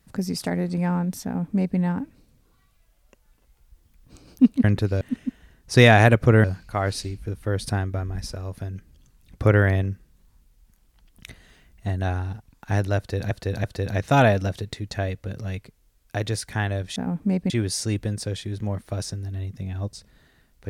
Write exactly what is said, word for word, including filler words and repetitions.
because you started to yawn, so maybe not. Into the so yeah, I had to put her in a car seat for the first time by myself and put her in. And uh, I had left it. I left it. I left it. I thought I had left it too tight, but like I just kind of. So maybe she was sleeping, so she was more fussing than anything else.